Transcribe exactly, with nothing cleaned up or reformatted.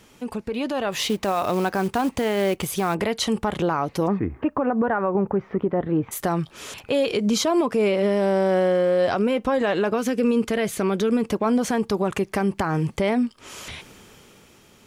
In quel periodo era uscita una cantante che si chiama Gretchen Parlato, sì, che collaborava con questo chitarrista, e diciamo che eh, a me poi la, la cosa che mi interessa maggiormente quando sento qualche cantante